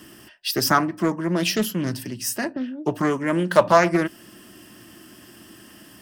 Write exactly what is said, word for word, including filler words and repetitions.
İşte, sen bir programı açıyorsun Netflix'te, Hı hı. o programın kapağı görün